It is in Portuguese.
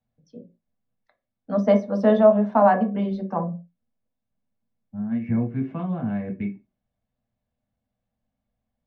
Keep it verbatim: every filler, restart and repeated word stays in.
Não sei se você já ouviu falar de Bridgerton. Ah, já ouvi falar. É bem.